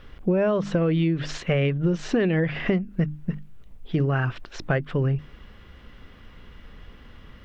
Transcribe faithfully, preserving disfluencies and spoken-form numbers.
Well, so you've saved the sinner. He laughed spitefully.